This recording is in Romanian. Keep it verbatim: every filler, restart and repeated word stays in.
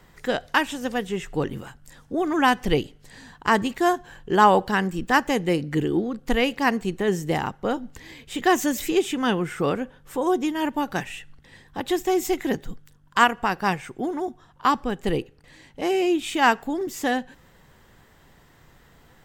că așa se face și cu oliva. unu la trei, adică la o cantitate de grâu, trei cantități de apă și ca să-ți fie și mai ușor, fă-o din arpacaș. Acesta e secretul. Arpacaș unu, apă trei. Ei, și acum să